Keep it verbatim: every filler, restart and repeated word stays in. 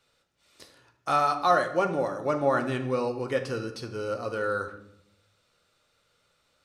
Uh, all right, one more, one more, and then we'll we'll get to the to the other